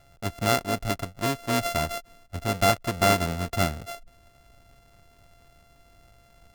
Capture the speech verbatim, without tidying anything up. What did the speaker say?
If not, we'll take a brief recess until Doctor Bowden returns.